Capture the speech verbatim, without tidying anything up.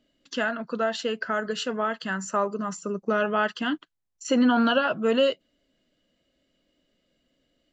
o kadar şey kargaşa varken, salgın hastalıklar varken senin onlara böyle